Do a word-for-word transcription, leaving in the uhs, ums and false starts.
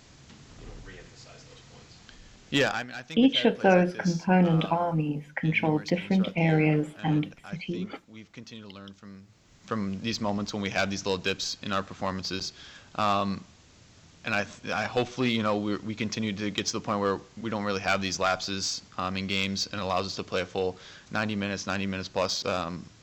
Yeah, I mean, I think each of those like component um, armies control different areas and, and I cities. Think we've continued to learn from from these moments when we have these little dips in our performances, um, and I, I hopefully you know we we continue to get to the point where we don't really have these lapses um, in games, and allows us to play a full ninety minutes, ninety minutes plus um,